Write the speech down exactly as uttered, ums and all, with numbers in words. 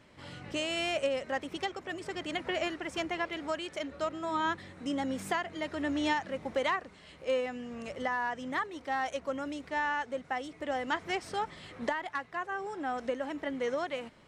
que eh, ratifica el compromiso que tiene el, pre el presidente Gabriel Boric en torno a dinamizar la economía, recuperar eh, la dinámica económica del país, pero además de eso, dar a cada uno de los emprendedores